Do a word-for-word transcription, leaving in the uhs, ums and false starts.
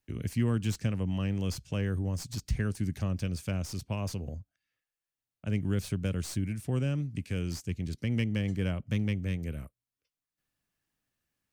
If you are just kind of a mindless player who wants to just tear through the content as fast as possible, I think Rifts are better suited for them because they can just bang, bang, bang, get out, bang, bang, bang, get out.